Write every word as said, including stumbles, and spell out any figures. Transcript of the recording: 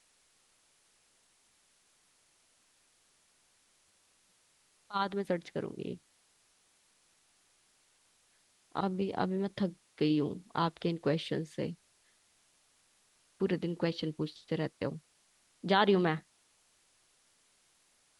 बाद में सर्च करूंगी। अभी अभी मैं थक गई हूँ आपके इन क्वेश्चन से। पूरे दिन क्वेश्चन पूछते रहते हो। जा रही हूँ मैं।